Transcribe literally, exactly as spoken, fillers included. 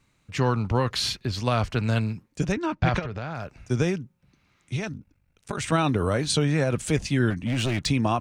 Jordan Brooks is left, and then did they not pick after up, that? Did they? He had first rounder, right? So he had a fifth year, usually a team option.